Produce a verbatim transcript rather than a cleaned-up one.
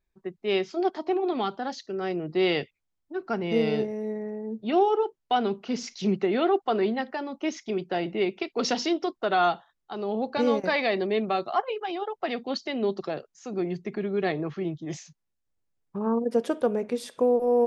ってて、そんな建物も新しくないので、なんかへね、え。ヨーロッパの景色みたい、ヨーロッパの田舎の景色みたいで、結構写真撮ったら、あの、他の海ええ。外のメンバーが、あれ、今ヨーロッパ旅行してんのとかすぐ言ってくるぐらいの雰囲気です。ああ、じゃあちょっとメキシコ